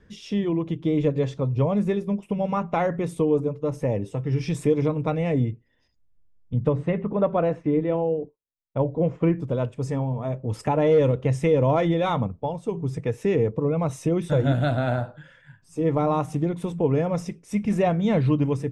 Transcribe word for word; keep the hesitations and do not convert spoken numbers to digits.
O Luke Cage e a Jessica Jones, eles não costumam matar pessoas dentro da série, só que o Justiceiro já não tá nem aí. Então sempre quando aparece ele é o, é o conflito, tá ligado? Tipo assim, é um- é- os caras é quer ser herói e ele, ah, mano, pau no seu cu, você quer ser? É problema seu isso aí. Você vai lá, se vira com seus problemas. Se, se quiser a minha ajuda e você